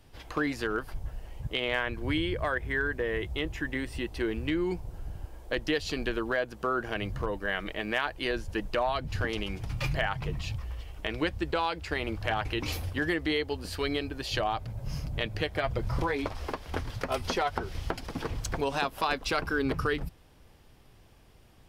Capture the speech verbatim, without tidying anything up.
preserve, and we are here to introduce you to a new addition to the Reds bird hunting program, and that is the dog training package. And with the dog training package, you're going to be able to swing into the shop and pick up a crate of chukar. We'll have five chukar in the crate.